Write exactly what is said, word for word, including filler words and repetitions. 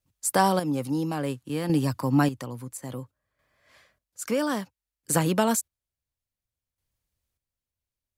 Stále mě vnímali jen jako majitelovu dceru. Skvělé, zahýbala